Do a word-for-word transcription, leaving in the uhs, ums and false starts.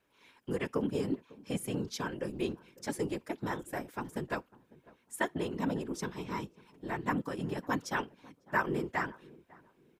người đã cống hiến, hy sinh trọn đời mình cho sự nghiệp cách mạng giải phóng dân tộc. Xác định năm hai nghìn không trăm hai mươi hai là năm có ý nghĩa quan trọng, tạo nền tảng